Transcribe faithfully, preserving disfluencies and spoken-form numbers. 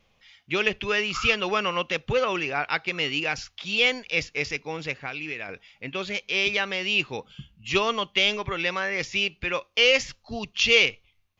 Yo le estuve diciendo, bueno, no te puedo obligar a que me digas quién es ese concejal liberal. Entonces ella me dijo, yo no tengo problema de decir, pero escuché